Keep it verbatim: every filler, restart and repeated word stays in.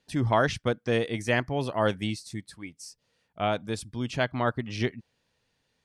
too harsh, but the examples are these two tweets. Uh, this blue check mark,